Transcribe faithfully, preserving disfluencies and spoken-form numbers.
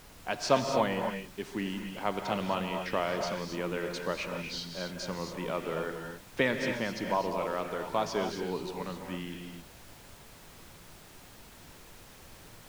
at some point, if we have a ton of money, try some of the other expressions and some of the other fancy, fancy bottles that are out there. Clase Azul is one of the